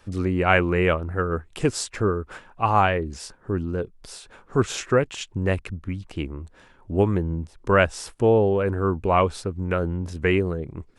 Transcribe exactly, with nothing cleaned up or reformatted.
I lay on her, kissed her eyes, her lips, her stretched neck beating, woman's breasts full and her blouse of nun's veiling.